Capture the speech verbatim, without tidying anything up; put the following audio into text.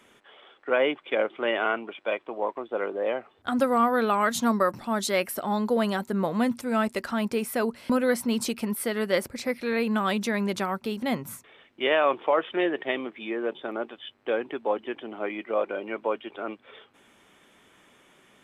drive carefully and respect the workers that are there. And there are a large number of projects ongoing at the moment throughout the county, so motorists need to consider this, particularly now during the dark evenings. Yeah, unfortunately the time of year that's in it, it's down to budget and how you draw down your budget, and